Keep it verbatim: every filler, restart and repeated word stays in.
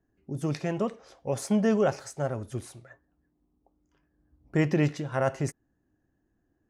үзүүлэхэд бол усан дээгүүр алхаснараа үзүүлсэн байна. Петрич хараад хэлсэн.